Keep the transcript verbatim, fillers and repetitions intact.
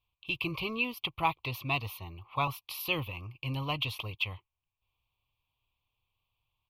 He continues to practice medicine whilst serving in the legislature.